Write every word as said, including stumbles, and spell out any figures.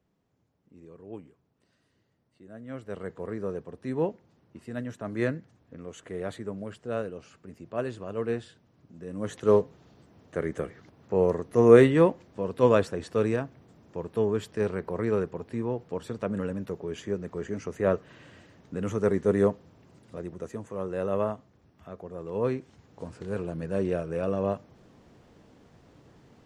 y de orgullo. cien años de recorrido deportivo y cien años también en los que ha sido muestra de los principales valores de nuestro territorio. Por todo ello, por toda esta historia, por todo este recorrido deportivo, por ser también un elemento de cohesión, de cohesión social de nuestro territorio, la Diputación Foral de Álava ha acordado hoy conceder la medalla de Álava